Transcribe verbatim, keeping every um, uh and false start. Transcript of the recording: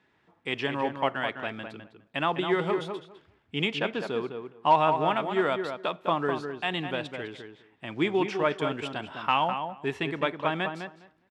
a general partner at Climentum, and I'll be your host. In each episode, I'll have one of Europe's top founders and investors, and we will try to understand how they think about climate,